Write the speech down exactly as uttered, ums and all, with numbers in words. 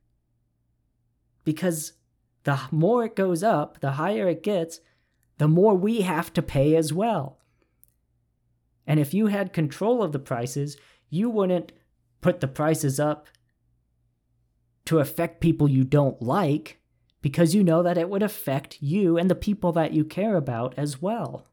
Because the more it goes up, the higher it gets, the more we have to pay as well. And if you had control of the prices, you wouldn't put the prices up to affect people you don't like, because you know that it would affect you and the people that you care about as well.